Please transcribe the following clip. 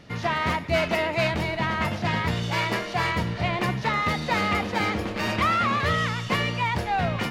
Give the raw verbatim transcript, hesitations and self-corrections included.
Try, did you hear me? I tried, and I tried, and I tried, tried, tried.